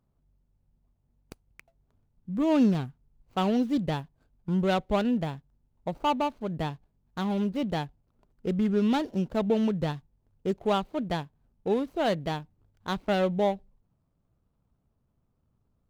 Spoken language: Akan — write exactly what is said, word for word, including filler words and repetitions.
Bronya, fahunzi da, mbrapɔn da, ɔfabafo da, ahomgye da, ebibiman nkabomu da, ekuafo da, owusɔre da, afarebɔ.